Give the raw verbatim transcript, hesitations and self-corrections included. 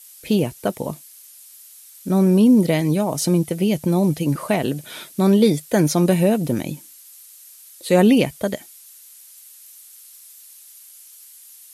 peta på. Någon mindre än jag som inte vet någonting själv, någon liten som behövde mig. Så jag letade.